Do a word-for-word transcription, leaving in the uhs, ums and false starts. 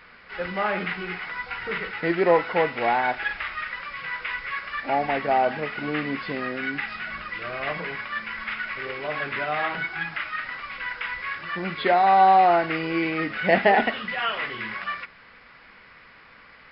It might. Maybe it'll record black. Oh my god, look, Looney Tunes. No. For the love of God. Johnny Depp. Johnny.